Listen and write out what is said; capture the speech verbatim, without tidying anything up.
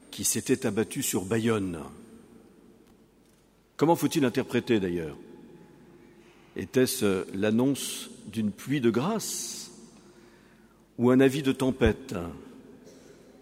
qui s'était abattu sur Bayonne. Comment faut-il interpréter d'ailleurs? Était-ce l'annonce d'une pluie de grâce ou un avis de tempête?